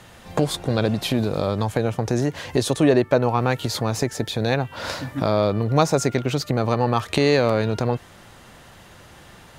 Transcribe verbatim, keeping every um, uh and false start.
pour ce qu'on a l'habitude euh, dans Final Fantasy, et surtout il y a des panoramas qui sont assez exceptionnels. Mm-hmm. euh, donc moi ça c'est quelque chose qui m'a vraiment marqué, euh, et notamment